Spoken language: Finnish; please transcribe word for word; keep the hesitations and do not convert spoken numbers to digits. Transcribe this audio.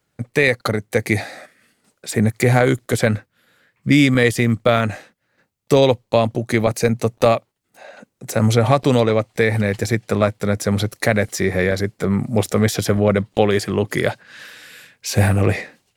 teekkarit teki sinne Kehä Ykkösen viimeisimpään tolppaan, pukivat sen tota, semmoisen hatun olivat tehneet ja sitten laittaneet semmoiset kädet siihen ja sitten musta missä se vuoden poliisi luki ja sehän oli